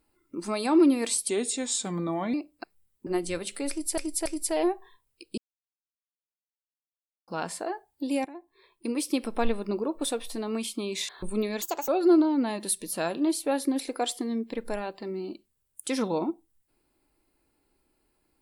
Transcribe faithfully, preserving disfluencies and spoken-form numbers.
В моем университете со мной одна девочка из лицея, лицея, лицея и класса, Лера. И мы с ней попали в одну группу, собственно, мы с ней шли в университет осознанно на эту специальность, связанную с лекарственными препаратами. Тяжело.